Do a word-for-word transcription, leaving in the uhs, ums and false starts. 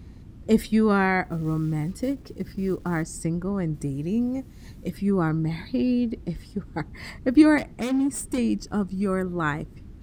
If you are a romantic, if you are single and dating, if you are married, if you are if you are at any stage of your life,